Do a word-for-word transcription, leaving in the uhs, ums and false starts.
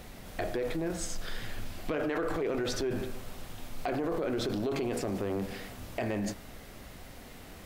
epicness, but I've never quite understood, I've never quite understood looking at something and then